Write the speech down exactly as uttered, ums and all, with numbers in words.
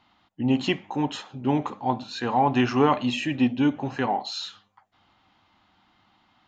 Une équipe compte donc en ses rangs des joueurs issus des deux conférences.